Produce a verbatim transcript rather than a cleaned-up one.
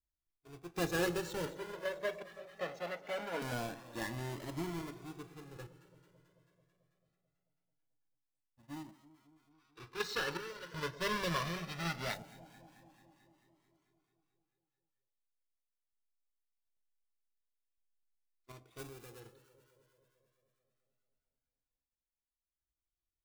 انا كنت هسألك بس هو الفيلم ده ده كان سنة كام ولا يعني قديم ولا جديد الفيلم ده؟ قديم. القصة قديمة لكن الفيلم معمول جديد يعني. طب حلو ده برضه.